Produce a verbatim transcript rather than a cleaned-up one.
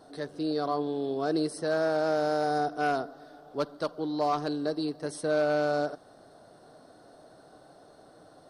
كثيرا ونساء واتقوا الله الذي تساءلون